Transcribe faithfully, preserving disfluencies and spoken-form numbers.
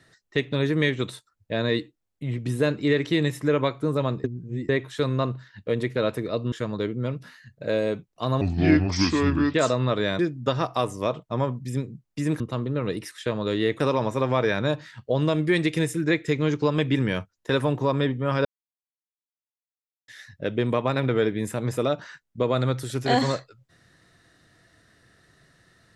teknoloji mevcut. Yani bizden ileriki nesillere baktığın zaman Z kuşağından öncekiler artık adını kuşağı mı oluyor bilmiyorum. Ee, Y kuşağı, evet. Adamlar yani daha az var ama bizim bizim tam bilmiyorum da X kuşağı mı oluyor, Y kadar olmasa da var yani. Ondan bir önceki nesil direkt teknoloji kullanmayı bilmiyor. Telefon kullanmayı bilmiyor. Hala benim babaannem de böyle bir insan mesela. Babaanneme tuşlu telefonu